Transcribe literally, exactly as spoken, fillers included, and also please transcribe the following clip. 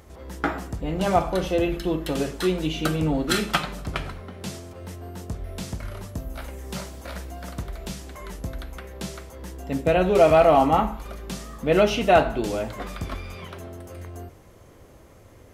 e andiamo a cuocere il tutto per quindici minuti. Temperatura varoma, velocità due.